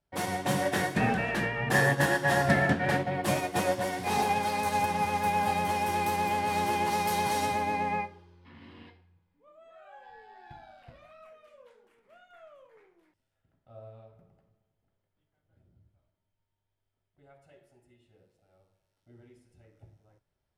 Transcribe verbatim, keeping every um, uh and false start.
We have tapes and t-shirts now. We released a tape like